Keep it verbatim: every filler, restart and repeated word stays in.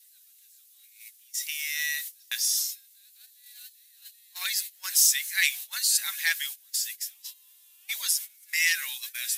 He's here. Yes. Oh, he's one six. Hey, one. I'm happy with one sixty. He was middle of best.